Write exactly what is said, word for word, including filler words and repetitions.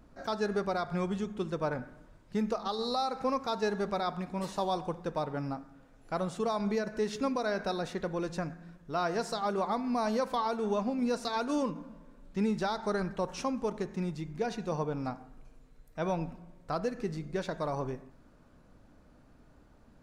কাজের ব্যাপারে আপনি অভিযোগ তুলতে পারেন, কিন্তু আল্লাহর কোনো কাজের ব্যাপারে আপনি কোনো সওয়াল করতে পারবেন না। কারণ সূরা আম্বিয়ার তেইশ নম্বর আয়াতে আল্লাহ সেটা বলেছেন, লা ইয়াসআলু আম্মা ইয়াফআলু ওয়া হুম ইয়াসআলুন, তিনি যা করেন তৎসম্পর্কে তিনি জিজ্ঞাসিত হবেন না এবং তাদেরকে জিজ্ঞাসা করা হবে।